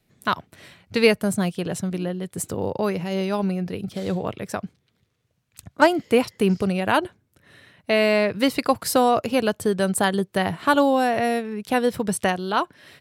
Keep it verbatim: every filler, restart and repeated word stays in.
Ja, du vet en sån här kille som ville lite stå, oj, här gör jag min drink, hej och hår liksom. Var inte jätteimponerad. Eh, vi fick också hela tiden så här lite, hallå, eh, kan vi få beställa?